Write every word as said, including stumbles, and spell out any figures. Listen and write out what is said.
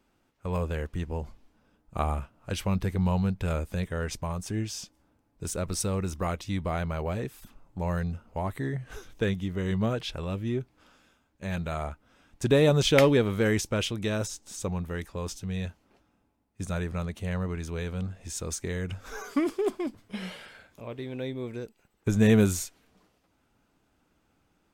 Hello there, people. Uh, I just want to take a moment to thank our sponsors. This episode is brought to you by my wife, Lauren Walker. Thank you very much. I love you. And uh, today on the show, we have a very special guest, someone very close to me. He's not even on the camera, but he's waving. He's so scared. Oh, I didn't even know you moved it. His name is